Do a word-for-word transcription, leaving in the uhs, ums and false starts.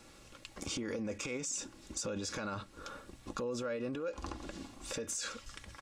here in the case. So it just kind of goes right into it, fits